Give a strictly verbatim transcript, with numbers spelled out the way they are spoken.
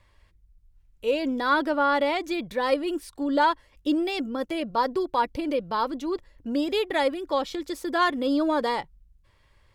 एह् नागवार ऐ जे ड्राइविंग स्कूला इन्ने मते बाद्धू पाठें दे बावजूद मेरे ड्राइविंग कौशल च सुधार नेईं होआ दा ऐ।